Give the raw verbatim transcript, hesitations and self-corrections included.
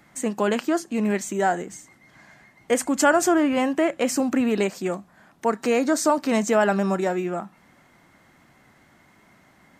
en colegios y universidades. Escuchar a un sobreviviente es un privilegio, porque ellos son quienes llevan la memoria viva.